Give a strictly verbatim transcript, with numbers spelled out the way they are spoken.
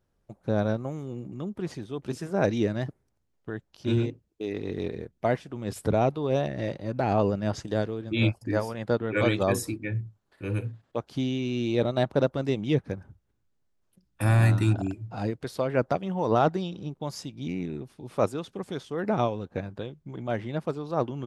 Cara, não, não precisou, precisaria, né? Porque Uhum. eh, parte do mestrado é, é, é da aula, né? Auxiliar, orienta, Isso, auxiliar isso. orientador com as Geralmente é aulas. assim, né? Uhum. Só que era na época da pandemia, cara. Ah, Ah, entendi. aí o pessoal já estava enrolado em, em conseguir f- fazer os professores da aula, cara. Então, imagina fazer os alunos